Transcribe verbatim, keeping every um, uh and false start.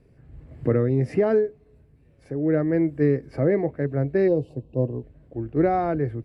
provincial. Seguramente sabemos que hay planteos, sector culturales,